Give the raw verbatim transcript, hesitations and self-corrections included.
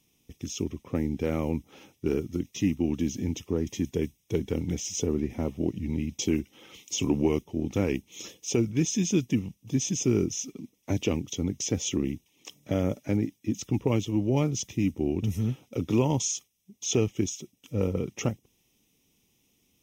is sort of craned down, the the keyboard is integrated, they they don't necessarily have what you need to sort of work all day. So this is a this is a adjunct, an accessory, uh, and it, it's comprised of a wireless keyboard, mm-hmm. a glass surfaced uh, track